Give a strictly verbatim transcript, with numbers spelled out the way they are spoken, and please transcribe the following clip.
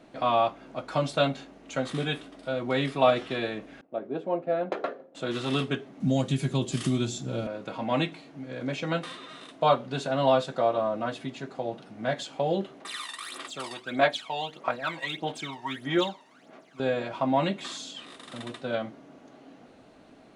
uh, a constant transmitted uh, wave like uh, like this one can. So it is a little bit more difficult to do this uh, the harmonic uh, measurement. But this analyzer got a nice feature called max hold. So with the max hold, I am able to reveal the harmonics, and with the